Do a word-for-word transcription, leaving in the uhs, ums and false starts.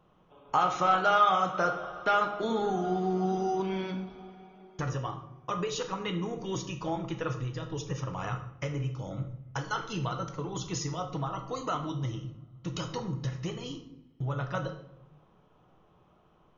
अफला तत्तकून। तर्जुमा, और बेशक हमने नूह को उसकी कौम की तरफ भेजा तो उसने फरमाया, ए मेरी कौम, अल्लाह की इबादत करो, उसके सिवा तुम्हारा कोई माबूद नहीं, तो क्या तुम डरते नहीं? वलकद